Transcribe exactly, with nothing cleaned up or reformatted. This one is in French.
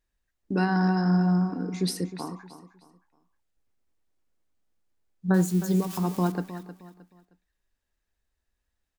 Bah, je sais pas. Vas-y, dis-moi par rapport à ta période.